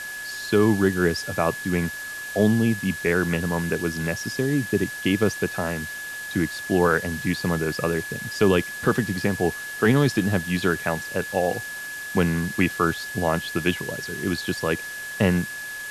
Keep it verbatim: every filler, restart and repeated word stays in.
so rigorous about doing only the bare minimum that was necessary that it gave us the time to explore and do some of those other things. So like, perfect example, Brainnoise didn't have user accounts at all when we first launched the visualizer. It was just like, and